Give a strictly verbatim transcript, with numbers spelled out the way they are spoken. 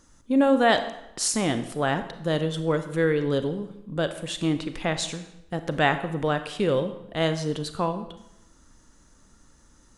You know that sand flat that is worth very little but for scanty pasture at the back of the Black Hill, as it is called?